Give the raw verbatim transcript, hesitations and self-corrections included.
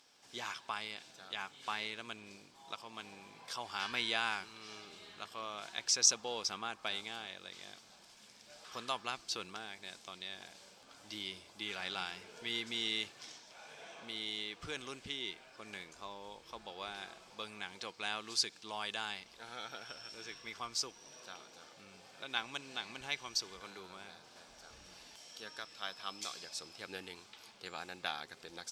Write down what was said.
อยากไปอ่ะอยากไปแล้วมันแล้วก็มันเข้าหาไม่ยากแล้วก็ accessible สามารถไปง่ายอะไรเงี้ยผลตอบรับส่วนมากเนี่ยตอนนี้ดีดีหลายๆมีมีมีเพื่อนรุ่นพี่คนหนึ่งเขาเขาบอกว่าเบิ่งหนังจบแล้วรู้สึกลอยได้ รู้สึกมีความสุขแล้วหนังมันหนังมันให้ความสุขกับคนดูมากเกี่ยวกับถ่ายทำเนาะอยากสมเทียบนิดนึงเทวานันดาก็เป็นนัก